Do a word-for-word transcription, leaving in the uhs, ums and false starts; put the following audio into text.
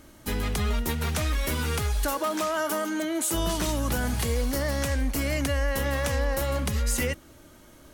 Табалмаған мұң сұлудан теңін теңін